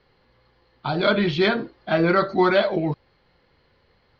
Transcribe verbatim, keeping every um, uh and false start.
À l'origine, elle recourait au